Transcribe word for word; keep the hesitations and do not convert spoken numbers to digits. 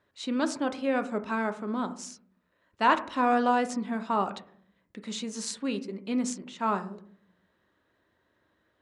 She must not hear of her power from us. That power lies in her heart, because she is a sweet and innocent child.